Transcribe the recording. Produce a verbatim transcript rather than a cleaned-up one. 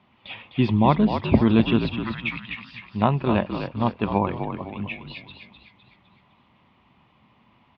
His modest religious views, nonetheless not devoid of interest.